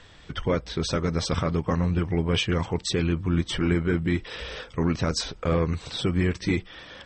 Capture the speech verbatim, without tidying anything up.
თქვათ საგადასახადო კანონმდებლობაში განხორციელებული ცვლილებები, რომლითაც ზოგიერთი